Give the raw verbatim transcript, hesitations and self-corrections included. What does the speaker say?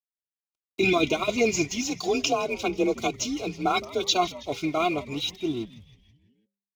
In Moldawien sind diese Grundlagen von Demokratie und Marktwirtschaft offenbar noch nicht gelebt.